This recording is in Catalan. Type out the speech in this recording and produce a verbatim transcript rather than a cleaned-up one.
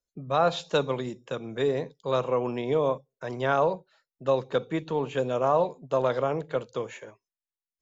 Va establir també la reunió anyal del capítol general de la Gran Cartoixa.